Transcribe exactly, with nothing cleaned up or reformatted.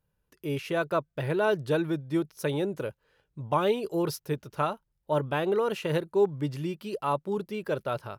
Asia का पहला जलविद्युत संयंत्र बाईं ओर स्थित था और बैंगलोर शहर को बिजली की आपूर्ति करता था।